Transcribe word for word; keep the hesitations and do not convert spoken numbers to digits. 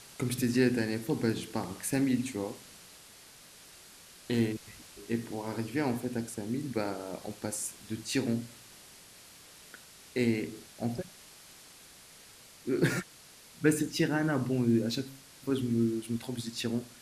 Comme je t'ai dit la dernière fois, bah, je pars avec cinq mille, tu vois. Et, et pour arriver en fait à cinq mille, bah, on passe de Tiron. Et en fait, euh, bah, c'est Tirana. Bon, euh, à chaque fois, je me, je me trompe, je dis Tiron.